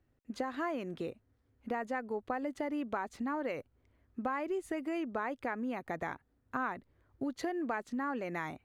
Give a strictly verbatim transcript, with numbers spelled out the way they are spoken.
ᱡᱟᱦᱟᱸᱭᱮᱱ ᱜᱮ, ᱨᱟᱡᱟᱜᱳᱯᱟᱞᱟᱪᱟᱨᱤ ᱵᱟᱪᱷᱱᱟᱣ ᱨᱮ ᱵᱟᱹᱭᱨᱤ ᱥᱟᱹᱜᱟᱹᱭ ᱵᱟᱭ ᱠᱟᱹᱢᱤ ᱟᱠᱟᱫᱟ ᱟᱨ ᱩᱪᱷᱟᱹᱱ ᱵᱟᱪᱷᱱᱟᱣ ᱞᱮᱱᱟᱭ ᱾